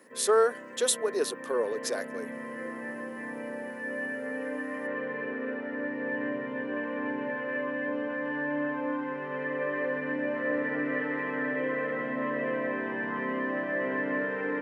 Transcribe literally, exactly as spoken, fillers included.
Sir, just what is a pearl exactly?